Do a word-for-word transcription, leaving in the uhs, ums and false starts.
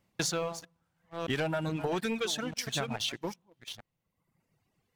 그래서 일어나는 모든 것을 주장하시고